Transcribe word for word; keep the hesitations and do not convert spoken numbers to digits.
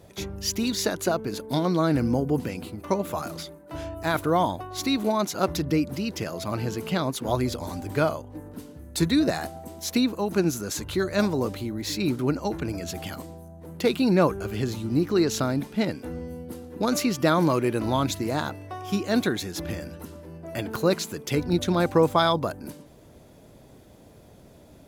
Steve sets up his online and mobile banking profiles. After all, Steve wants up-to-date details on his accounts while he's on the go. To do that, Steve opens the secure envelope he received when opening his account, taking note of his uniquely assigned PIN. Once he's downloaded and launched the app, he enters his PIN and clicks the Take Me to My Profile button.